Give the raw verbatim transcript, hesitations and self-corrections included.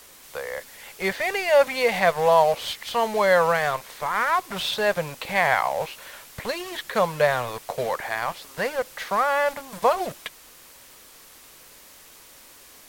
there. If any of you have lost somewhere around five to seven cows, please come down to the courthouse. They are trying to vote.